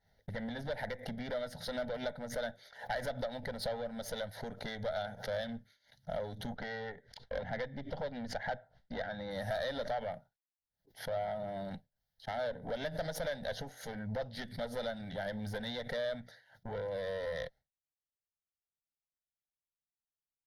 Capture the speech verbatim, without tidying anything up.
لكن بالنسبه لحاجات كبيره مثلا، خصوصا انا بقول لك مثلا عايز ابدا ممكن اصور مثلا فور كيه بقى، فاهم، او تو كيه، الحاجات دي بتاخد مساحات يعني هائله طبعا. ف مش عارف، ولا انت مثلا اشوف البادجت مثلا يعني ميزانيه كام و